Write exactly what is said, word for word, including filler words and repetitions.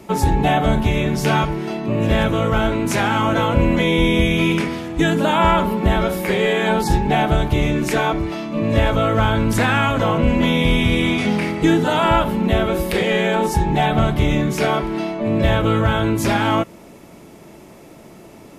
It never gives up, never runs out on me. Your love never fails, it never gives up, never runs out on me. Your love never fails, it never gives up, never runs out.